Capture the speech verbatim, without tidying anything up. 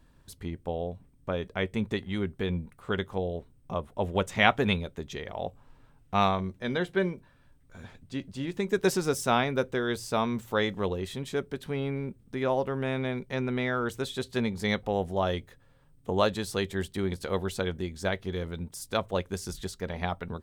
people, but I think that you had been critical of, of what's happening at the jail. Um, and there's been, do, do you think that this is a sign that there is some frayed relationship between the aldermen and, and the mayor? Or is this just an example of like the legislature's doing its oversight of the executive and stuff like this is just going to happen